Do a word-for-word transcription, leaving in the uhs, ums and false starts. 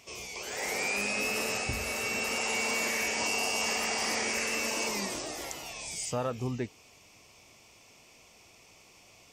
सारा धूल देख